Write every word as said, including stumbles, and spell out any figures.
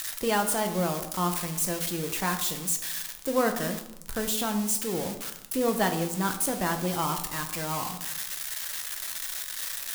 The outside world offering so few attractions, the worker, perched on his stool, feels that he is not so badly off after all.